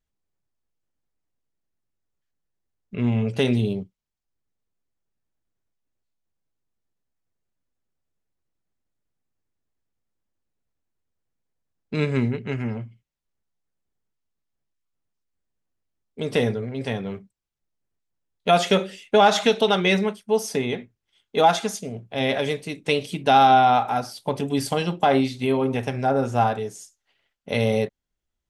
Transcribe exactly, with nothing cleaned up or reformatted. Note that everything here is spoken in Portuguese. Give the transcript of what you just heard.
Hum, entendi. Uhum, uhum. Entendo, entendo. Eu acho que eu, eu acho que eu tô na mesma que você. Eu acho que assim, é, a gente tem que dar as contribuições do país deu em determinadas áreas